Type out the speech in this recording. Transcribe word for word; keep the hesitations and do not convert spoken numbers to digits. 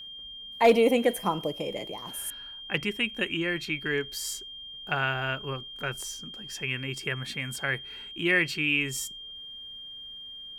I do think it's complicated, yes. I do think the E R G groups, uh, well, that's like saying an A T M machine, sorry. E R Gs